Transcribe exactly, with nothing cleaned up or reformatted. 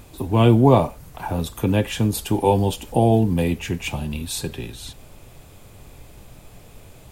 Waiwu has connections to almost all major Chinese cities.